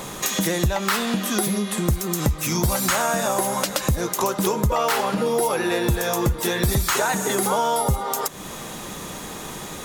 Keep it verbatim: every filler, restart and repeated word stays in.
Girl, I'm into you. You and I are one. Eko to ba wonu olele o jeli jade mo.